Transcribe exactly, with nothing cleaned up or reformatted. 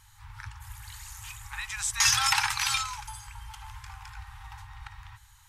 I need you to stand up.